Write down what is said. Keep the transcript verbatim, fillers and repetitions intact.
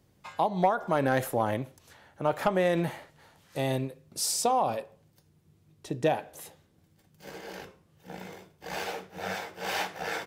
I'll mark my knife line and I'll come in and saw it to depth.